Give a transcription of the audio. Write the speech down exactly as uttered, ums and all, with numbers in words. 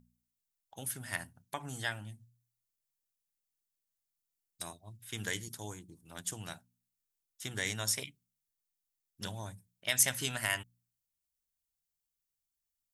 Cũng phim Hàn Park Min Young nhé. Đó, phim đấy thì thôi, nói chung là phim đấy nó sẽ, đúng rồi, em xem phim Hàn.